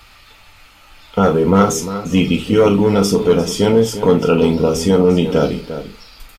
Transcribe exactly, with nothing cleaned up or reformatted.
Además, dirigió algunas operaciones contra la invasión unitaria.